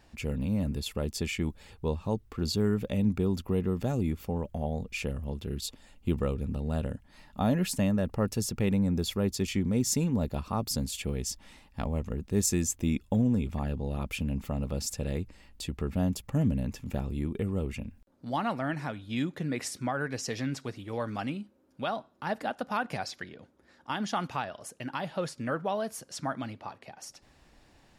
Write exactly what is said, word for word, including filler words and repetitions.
journey, and this rights issue will help preserve and build greater value for all shareholders, he wrote in the letter. I understand that participating in this rights issue may seem like a Hobson's choice. However, this is the only viable option in front of us today to prevent permanent value erosion. Want to learn how you can make smarter decisions with your money? Well, I've got the podcast for you. I'm Sean Piles, and I host NerdWallet's Smart Money Podcast.